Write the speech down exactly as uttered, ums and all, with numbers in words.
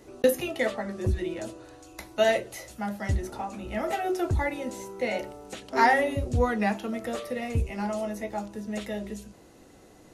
the skincare part of this video, but my friend just called me and we're gonna go to a party instead. I wore natural makeup today and I don't want to take off this makeup just